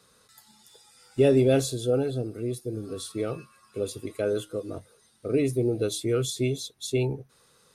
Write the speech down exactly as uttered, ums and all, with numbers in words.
Hi ha diverses zones amb risc d'inundació, classificades com a risc d'inundació sis, cinc.